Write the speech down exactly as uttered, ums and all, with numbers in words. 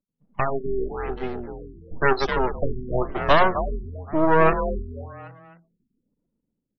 either the cervical above or